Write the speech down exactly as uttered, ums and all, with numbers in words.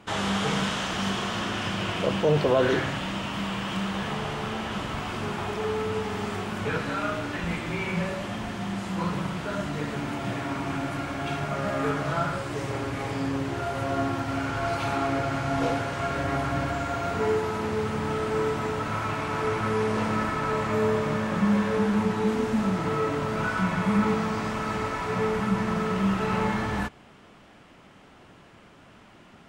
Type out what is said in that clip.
Telepon kembali.